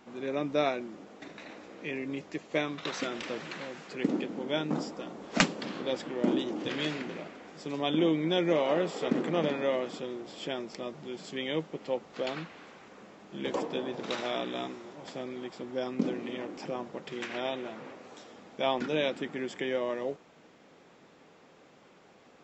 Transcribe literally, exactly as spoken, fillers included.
Redan där är det nittiofem procent av, av trycket på vänster. Och där skulle det vara lite mindre. Så de här lugna rörelsen, du kan ha den rörelsen känslan att du svingar upp på toppen, lyfter lite på hälen och sen liksom vänder ner och trampar till hälen. Det andra jag tycker du ska göra